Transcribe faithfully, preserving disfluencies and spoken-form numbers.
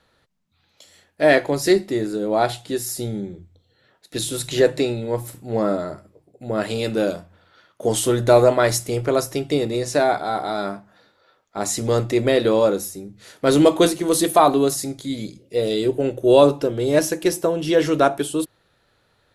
É, com certeza. Eu acho que assim, as pessoas que já têm uma, uma, uma renda consolidada há mais tempo, elas têm tendência a, a, a se manter melhor, assim. Mas uma coisa que você falou, assim, que é, eu concordo também, é essa questão de ajudar pessoas.